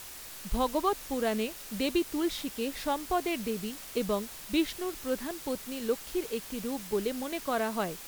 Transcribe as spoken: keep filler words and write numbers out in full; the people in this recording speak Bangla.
ভগবত পুরাণে দেবী তুলসীকে সম্পদের দেবী এবং বিষ্ণুর প্রধান পত্নী লক্ষ্মীর একটি রূপ বলে মনে করা হয়।